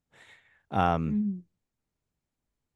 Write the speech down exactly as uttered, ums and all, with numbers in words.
Um, mm.